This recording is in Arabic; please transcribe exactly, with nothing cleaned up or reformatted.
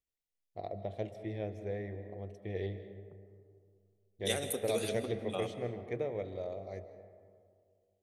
دخلت فيها ازاي وعملت فيها ايه؟ يعني يعني كنت كنت بتلعب بحب بشكل ال- بروفيشنال وكده ولا عادي؟